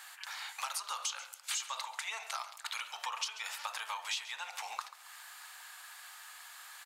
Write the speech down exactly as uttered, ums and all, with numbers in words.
Bardzo dobrze. W przypadku klienta, który uporczywie wpatrywałby się w jeden punkt,